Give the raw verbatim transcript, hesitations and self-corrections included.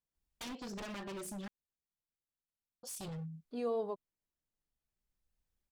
quinhentos gramas dele assim, assim. E ovo.